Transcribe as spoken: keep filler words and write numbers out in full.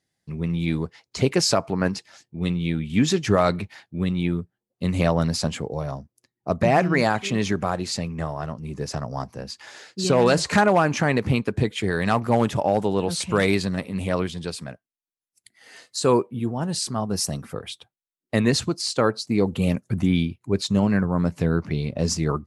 When you take a supplement, when you use a drug, when you inhale an essential oil. A bad mm-hmm. reaction is your body saying, no, I don't need this. I don't want this. Yeah. So that's kind of why I'm trying to paint the picture here. And I'll go into all the little okay. sprays and inhalers in just a minute. So you want to smell this thing first. And this what starts the organ, the what's known in aromatherapy as the or,